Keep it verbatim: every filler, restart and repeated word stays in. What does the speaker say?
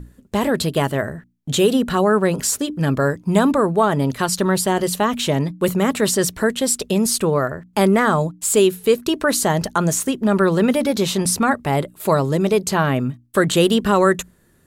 better together. J D Power ranks Sleep Number number one in customer satisfaction with mattresses purchased in-store. And now, save fifty percent on the Sleep Number Limited Edition Smart Bed for a limited time. For J D Power